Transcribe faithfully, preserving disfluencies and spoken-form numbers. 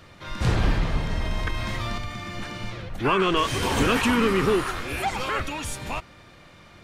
我が名ドラキュール・ミホーク。